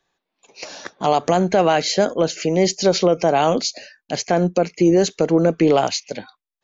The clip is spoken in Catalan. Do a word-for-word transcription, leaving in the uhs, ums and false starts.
A la planta baixa les finestres laterals estan partides per una pilastra.